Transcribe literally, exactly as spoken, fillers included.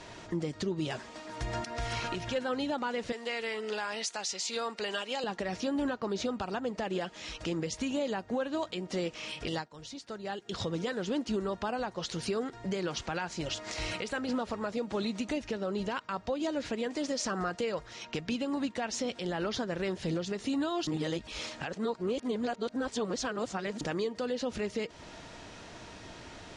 de Trubia. Izquierda Unida va a defender en la, esta sesión plenaria la creación de una comisión parlamentaria que investigue el acuerdo entre la Consistorial y Jovellanos veintiuno para la construcción de los palacios. Esta misma formación política, Izquierda Unida, apoya a los feriantes de San Mateo, que piden ubicarse en la losa de Renfe. Los vecinos, el ayuntamiento les ofrece